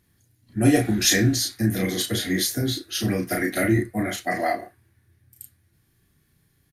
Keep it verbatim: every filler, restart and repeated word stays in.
No hi ha consens entre els especialistes sobre el territori on es parlava.